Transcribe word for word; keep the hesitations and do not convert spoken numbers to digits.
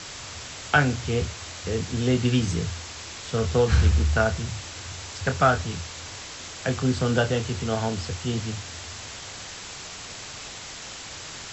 anche eh, le divise sono tolte, buttati, scappati, alcuni sono andati anche fino a Homs a piedi.